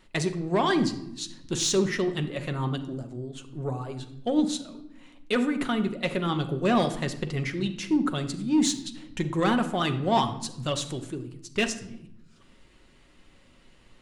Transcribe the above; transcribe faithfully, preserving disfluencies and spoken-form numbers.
As it rises, the social and economic levels rise also. Every kind of economic wealth has potentially two kinds of uses: to gratify wants, thus fulfilling its destiny,